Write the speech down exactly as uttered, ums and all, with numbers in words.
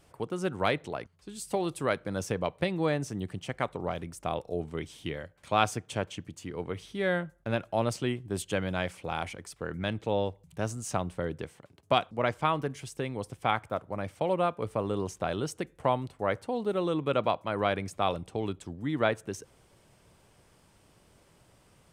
What does it write like? So I just told it to write me an essay about penguins, and you can check out the writing style over here. Classic ChatGPT over here. And then honestly, this Gemini Flash experimental doesn't sound very different. But what I found interesting was the fact that when I followed up with a little stylistic prompt where I told it a little bit about my writing style and told it to rewrite this